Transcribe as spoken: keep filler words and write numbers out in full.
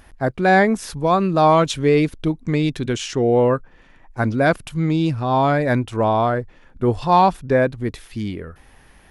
At length one large wave took me to the shore, and left me high and dry, though half dead with fear.